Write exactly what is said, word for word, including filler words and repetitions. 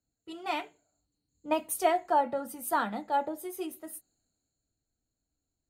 പിന്നെ next kurtosis ആണ്. Kurtosis is the